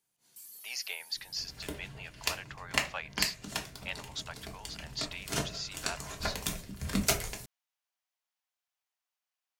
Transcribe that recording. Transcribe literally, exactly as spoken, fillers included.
These games consisted mainly of gladiatorial fights, animal spectacles, and staged sea battles.